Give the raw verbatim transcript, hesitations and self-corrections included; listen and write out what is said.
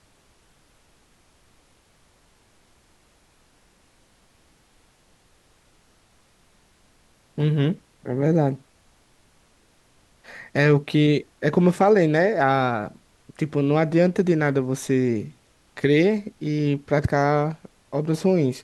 Uhum, é verdade. É o que, é como eu falei, né? A, tipo, não adianta de nada você crer e praticar obras ruins.